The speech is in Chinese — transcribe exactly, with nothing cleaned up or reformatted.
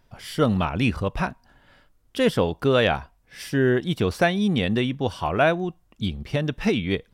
圣玛丽河畔。这首歌呀，是一九三一年的一部好莱坞影片的配乐，